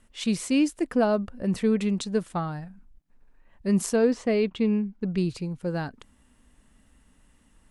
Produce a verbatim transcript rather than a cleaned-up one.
She seized the club and threw it into the fire, and so saved him the beating for that.